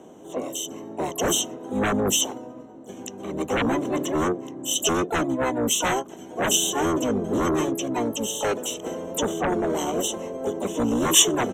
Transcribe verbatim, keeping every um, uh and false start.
slash Batas Iwanusa. Nag-amend withdrew Stepan Iwanusa was signed in May nineteen ninety-six to formalize the affiliation of